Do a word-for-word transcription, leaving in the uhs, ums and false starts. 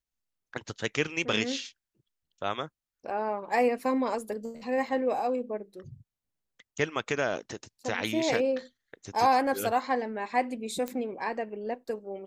انت فاكرني مهم. بغش؟ فاهمه؟ اه ايوه فاهمة قصدك، دي حاجة حلوة قوي برضو. كلمه كده ت- ت- طب فيها تعيشك. ايه؟ ت- ت- اه انا ت- بصراحة لما حد بيشوفني قاعدة باللابتوب